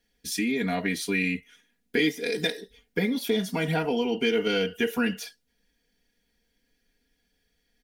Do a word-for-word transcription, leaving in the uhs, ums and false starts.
see, and obviously, base, Bengals fans might have a little bit of a different